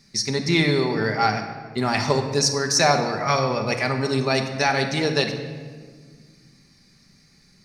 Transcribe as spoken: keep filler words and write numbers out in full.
he's going to do, or, uh, you know, I hope this works out, or, oh, like, I don't really like that idea that